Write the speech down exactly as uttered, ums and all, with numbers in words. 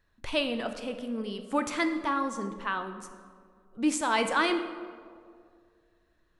pain of taking leave for ten thousand pounds. Besides, I am...